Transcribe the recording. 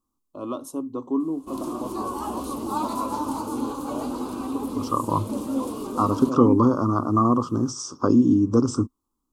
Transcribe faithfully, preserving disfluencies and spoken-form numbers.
آه، لا ساب ده كله وفتح مطعم في مصر ومطعم اسكندرية، فاهم. ما شاء الله. على فكرة والله أنا أنا أعرف ناس حقيقي درست